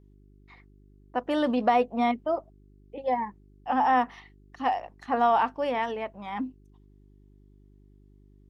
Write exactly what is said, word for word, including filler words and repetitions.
Tapi lebih baiknya itu, iya, eh, eh, ka- kalau aku ya lihatnya,